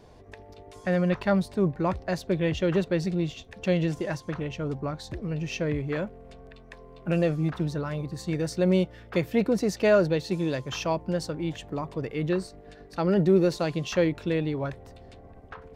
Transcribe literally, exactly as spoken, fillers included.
And then when it comes to blocked aspect ratio, it just basically changes the aspect ratio of the blocks. I'm going to just show you here. I don't know if YouTube is allowing you to see this. Let me, okay, frequency scale is basically like a sharpness of each block or the edges. So I'm going to do this so I can show you clearly what